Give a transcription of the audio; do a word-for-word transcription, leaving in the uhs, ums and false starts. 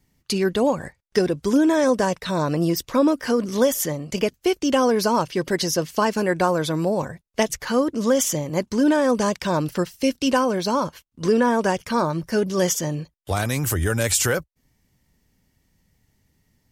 to your door. Go to Blue Nile dot com and use promo code LISTEN to get fifty dollars off your purchase of five hundred dollars or more. That's code LISTEN at Blue Nile dot com for fifty dollars off. Blue Nile dot com, code LISTEN. Planning for your next trip?